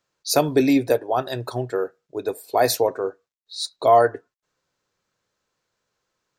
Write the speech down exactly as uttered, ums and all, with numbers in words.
Some believe that one encounter with the flyswatter scarred